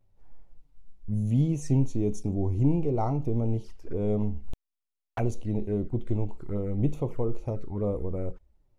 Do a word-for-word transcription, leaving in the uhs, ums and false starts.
wie sind sie jetzt wohin gelangt, wenn man nicht ähm, alles ge- äh, gut genug äh, mitverfolgt hat oder, oder